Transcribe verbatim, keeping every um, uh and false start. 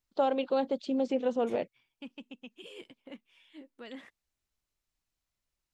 a dormir con este chisme sin resolver. Bueno,